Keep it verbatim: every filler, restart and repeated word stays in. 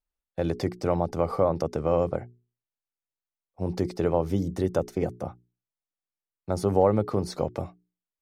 Eller tyckte de att det var skönt att det var över? Hon tyckte det var vidrigt att veta. Men så var det med kunskapen.